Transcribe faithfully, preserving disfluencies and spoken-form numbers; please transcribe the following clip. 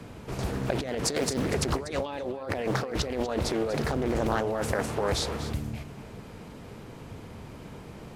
Again, it's, it's, a, it's a great line of work. I'd encourage anyone to, uh, to come into the Modern Warfare Force.